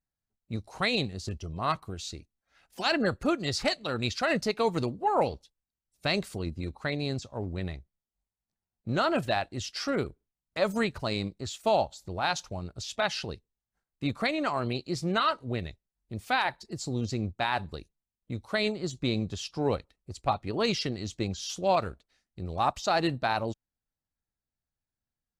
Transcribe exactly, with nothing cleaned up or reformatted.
Ukraine is a democracy. Vladimir Putin is Hitler, and he's trying to take over the world. Thankfully, the Ukrainians are winning. None of that is true. Every claim is false, the last one especially. The Ukrainian army is not winning. In fact, it's losing badly. Ukraine is being destroyed. Its population is being slaughtered in lopsided battles.